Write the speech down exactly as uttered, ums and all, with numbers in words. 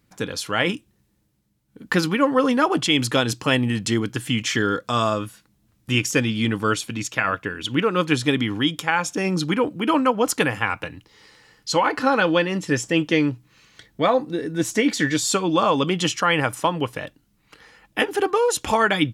to this, right? Because we don't really know what James Gunn is planning to do with the future of the extended universe for these characters. We don't know if there's going to be recastings. We don't we don't know what's going to happen. So I kind of went into this thinking, well, the, the stakes are just so low. Let me just try and have fun with it. And for the most part, I